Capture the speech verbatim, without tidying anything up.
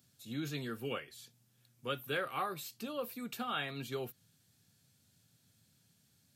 It's using your voice. But there are still a few times you'll